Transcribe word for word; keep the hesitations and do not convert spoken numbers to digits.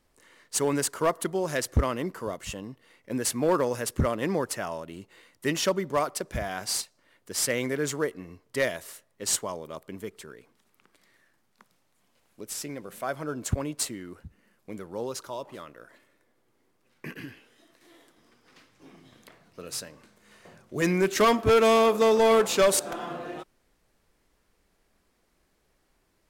So when this corruptible has put on incorruption, and this mortal has put on immortality, then shall be brought to pass the saying that is written, death is swallowed up in victory. Let's sing number five hundred twenty-two, When the Roll is Called Up Yonder. Let us sing. When the trumpet of the Lord shall sound.